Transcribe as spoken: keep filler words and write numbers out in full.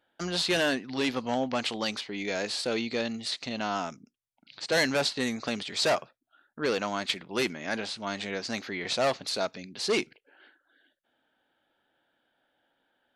I'm just gonna leave a whole bunch of links for you guys, so you guys can um, start investigating claims yourself. I really don't want you to believe me. I just want you to think for yourself and stop being deceived.